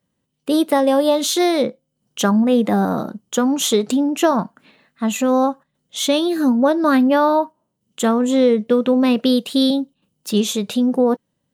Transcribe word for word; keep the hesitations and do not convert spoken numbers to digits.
第一则留言是中立的忠实听众，他说声音很温暖哟，周日嘟嘟妹必听，即使听过